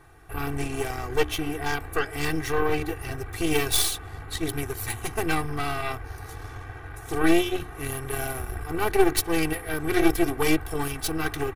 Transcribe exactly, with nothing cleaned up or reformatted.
on the uh, Litchi app for Android, and the P S, excuse me, the Phantom uh, three, and uh, I'm not going to explain, I'm going to go through the waypoints, I'm not going to